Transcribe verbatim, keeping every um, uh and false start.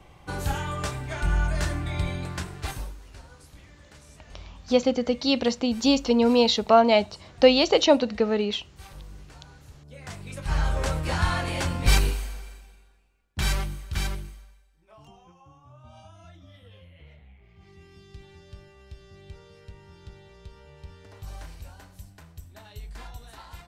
Если ты такие простые действия не умеешь выполнять, то есть о чем тут говоришь?